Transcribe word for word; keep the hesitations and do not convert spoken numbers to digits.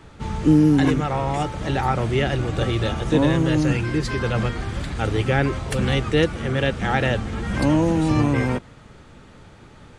Al-Imarat Al-Arabiyah Al-Muttahida. Itu oh. dalam bahasa Inggris kita dapat artikan United Emirates Arab. Oh.